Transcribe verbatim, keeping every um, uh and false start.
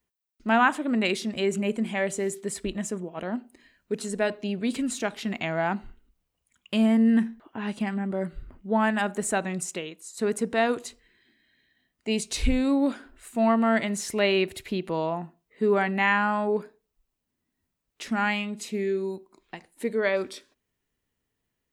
My last recommendation is Nathan Harris's The Sweetness of Water, which is about the Reconstruction era in, I can't remember, one of the southern states. So it's about these two former enslaved people who are now trying to like figure out